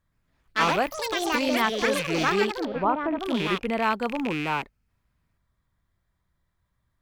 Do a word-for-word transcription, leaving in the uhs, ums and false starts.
அவர் screen actors கில்டில் வாக்களிக்கும் உறுப்பினராகவும் உள்ளார்.